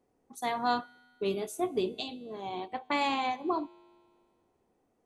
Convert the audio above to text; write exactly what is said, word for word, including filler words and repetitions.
Không sao hơn, vì đã xếp điểm em là cấp ba đúng không?